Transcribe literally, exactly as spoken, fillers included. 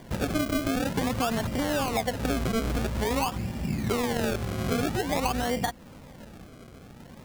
Utiliser l'informateur, l'adaptation de ce et le de la modalité.